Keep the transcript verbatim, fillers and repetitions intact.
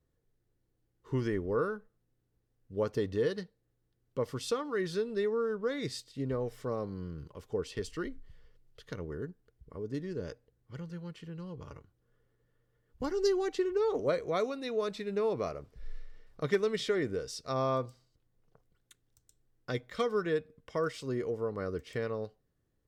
who they were, what they did, but for some reason they were erased, you know, from, of course, history. It's kind of weird. Why would they do that? Why don't they want you to know about them? Why don't they want you to know? Why, why wouldn't they want you to know about them? Okay, let me show you this. Uh, I covered it partially over on my other channel.